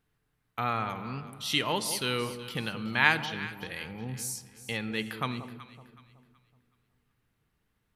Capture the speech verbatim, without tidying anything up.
Um, she also can imagine things, and they come